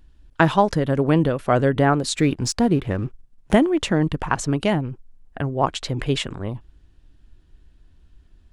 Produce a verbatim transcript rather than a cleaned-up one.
I halted at a window farther down the street and studied him, then returned to pass him again and watched him patiently.